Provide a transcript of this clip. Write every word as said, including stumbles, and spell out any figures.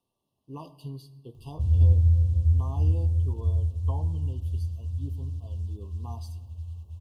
likens the character Nair to a dominatrix and even a neo-Nazi.